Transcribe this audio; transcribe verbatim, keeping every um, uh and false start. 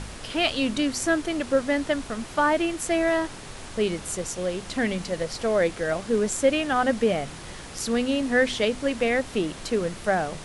Can't you do something to prevent them from fighting, Sarah? Pleaded Cicely, turning to the Story Girl, who was sitting on a bin, swinging her shapely bare feet to and fro.